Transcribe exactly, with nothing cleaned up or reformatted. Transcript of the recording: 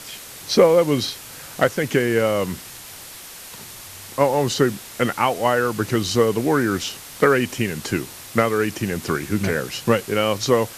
So that was, I think, a, um, I won't say an outlier because uh, the Warriors, they're eighteen and two. Now they're eighteen and three. Who cares? Right. You know, so